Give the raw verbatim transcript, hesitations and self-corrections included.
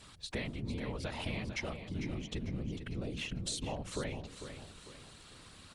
Standing near was a hand truck used in the manipulation of small freight.